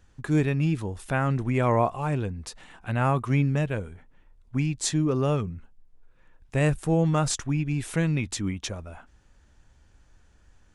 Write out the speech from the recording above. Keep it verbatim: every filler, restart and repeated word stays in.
Good and evil found we are our island and our green meadow, we two alone. Therefore must we be friendly to each other.